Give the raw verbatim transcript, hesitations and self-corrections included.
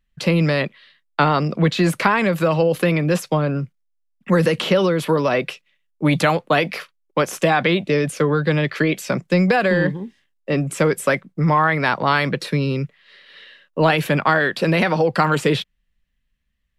entertainment, um, which is kind of the whole thing in this one, where the killers were like, we don't like what Stab eight did, so we're going to create something better. Mm-hmm. And so it's like marring that line between life and art. And they have a whole conversation